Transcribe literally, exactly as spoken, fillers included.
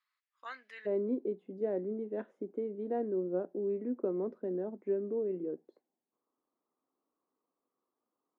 Rondellani étudia à l'université Villanova où il eut comme entraîneur Jumbo Elliott.